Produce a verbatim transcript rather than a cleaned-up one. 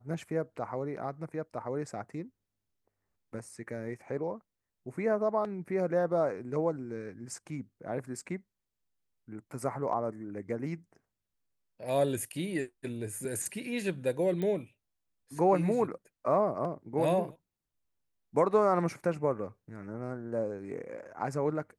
قعدناش فيها بتاع حوالي قعدنا فيها بتاع حوالي ساعتين، بس كانت حلوة. وفيها طبعا فيها لعبة اللي هو ال- السكيب، عارف السكيب؟ التزحلق على الجليد. اه السكي الس- السكي ايجيبت ده جوه المول. سكي جوه المول. ايجيبت. اه اه جوه المول. اه برضه انا ما شفتهاش بره يعني، انا ال- عايز اقول لك